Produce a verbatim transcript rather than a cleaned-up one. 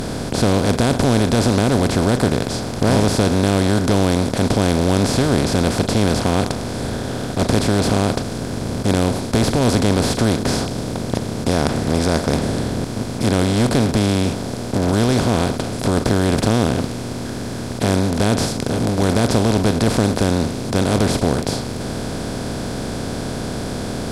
So at that point, it doesn't matter what your record is. Right. All of a sudden, now you're going and playing one series, and if a team is hot, a pitcher is hot, you know, baseball is a game of streaks. Yeah, exactly. You know, you can be really hot for a period of time, and that's where that's a little bit different than, than other sports.